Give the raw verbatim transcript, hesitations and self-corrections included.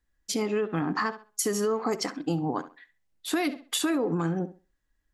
一些日本人他其实都会讲英文，所以所以我们